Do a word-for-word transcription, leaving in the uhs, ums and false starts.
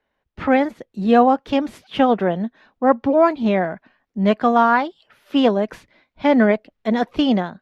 Prince Joachim's children were born here: Nikolai, Felix, Henrik, and Athena.